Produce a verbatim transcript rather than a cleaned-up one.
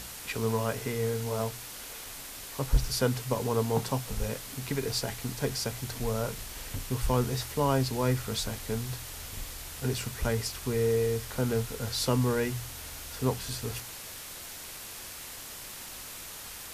which on the right here as well. If I press the centre button when I'm on top of it, and give it a second, it takes a second to work, you'll find this flies away for a second, and it's replaced with kind of a summary synopsis of the